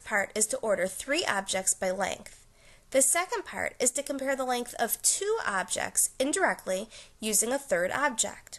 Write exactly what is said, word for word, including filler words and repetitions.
part is to order three objects by length. The second part is to compare the length of two objects indirectly using a third object.